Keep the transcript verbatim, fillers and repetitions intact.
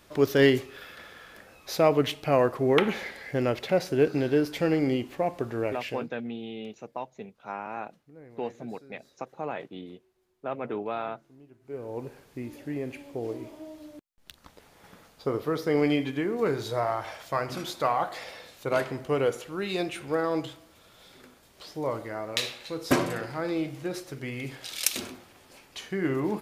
with a salvaged power cord, and I've tested it, and it is turning the proper เราควร direction. จะมีสต็อกสินค้า Anyway, ตัวสมุด this เนี่ย is สักเท่าไหร่ดี แล้วมาดูว่า for me to build the three inch pulley. So the first thing we need to do is uh, find some stock that I can put a three inch round plug out of. Let's see here. I need this to be two